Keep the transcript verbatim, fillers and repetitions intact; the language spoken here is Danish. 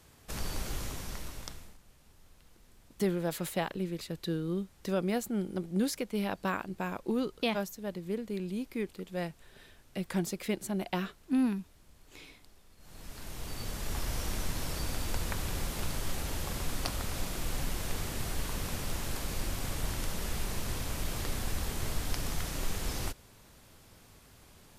det ville være forfærdeligt, hvis jeg døde. Det var mere sådan, nu skal det her barn bare ud. Ja. Koste hvad det vil. Det er ligegyldigt, hvad øh, konsekvenserne er. Mm.